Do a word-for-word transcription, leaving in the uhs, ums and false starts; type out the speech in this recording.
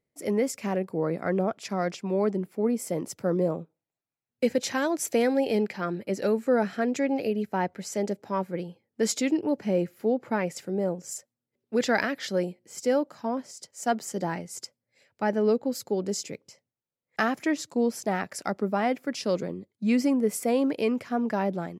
in this category are not charged more than forty cents per meal. If a child's family income is over one hundred eighty-five percent of poverty, the student will pay full price for meals, which are actually still cost subsidized by the local school district. After-school snacks are provided for children using the same income guidelines